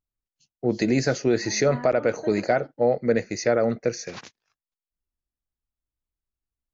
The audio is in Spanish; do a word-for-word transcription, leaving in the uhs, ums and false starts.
Utiliza su decisión para perjudicar o beneficiar a un tercero.